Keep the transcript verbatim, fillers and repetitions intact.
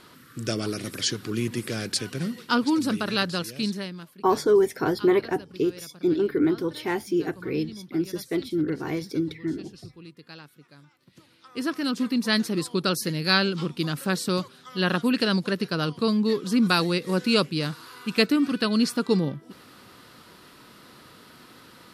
davant la repressió política, etcètera. Alguns han parlat dels quinze eme. Also with cosmetic updates and incremental chassis upgrades and suspension revised internals. És el que en els últims anys s'ha viscut al Senegal, Burkina Faso, la República Democràtica del Congo, Zimbàbue o Etiòpia, i que té un protagonista comú,